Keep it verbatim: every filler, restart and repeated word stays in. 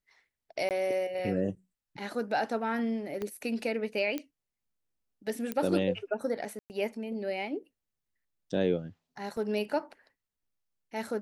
آه تمام. هاخد بقى طبعا السكين كير بتاعي، بس مش باخده تمام. كله، باخد الاساسيات منه يعني. ايوه، أيوة. هاخد ميك اب، هاخد